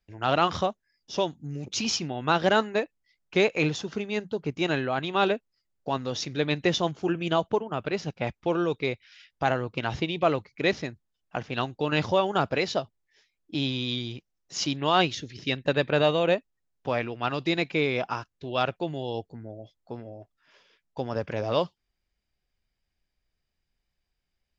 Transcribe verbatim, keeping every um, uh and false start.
en una granja son muchísimo más grandes que el sufrimiento que tienen los animales cuando simplemente son fulminados por una presa, que es por lo que, para lo que nacen y para lo que crecen. Al final un conejo es una presa. Y si no hay suficientes depredadores, pues el humano tiene que actuar como, como, como, como depredador.